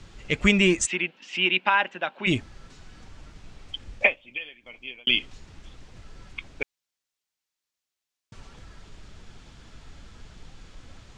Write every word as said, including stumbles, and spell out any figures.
E quindi si, ri si riparte da qui. Eh, si deve ripartire da lì.